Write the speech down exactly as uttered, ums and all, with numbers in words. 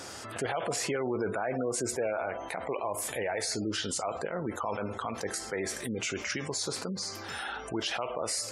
To help us here with the diagnosis, there are a couple of A I solutions out there. We call them context-based image retrieval systems, which help us